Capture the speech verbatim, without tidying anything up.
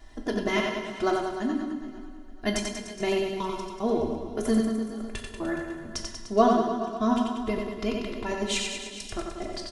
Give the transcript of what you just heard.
But the man Bluffman went made on the whole was looked for, and one not been predicted by the Shriek's prophet.